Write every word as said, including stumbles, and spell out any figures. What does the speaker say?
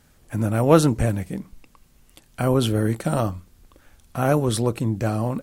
And then I wasn't panicking. I was very calm. I was looking down